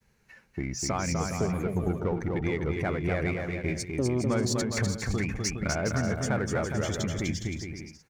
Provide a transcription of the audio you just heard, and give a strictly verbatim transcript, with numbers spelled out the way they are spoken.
The signing of former Liverpool goalkeeper Diego Cavalieri is almost complete. Uh, over in the Telegraph, interesting piece.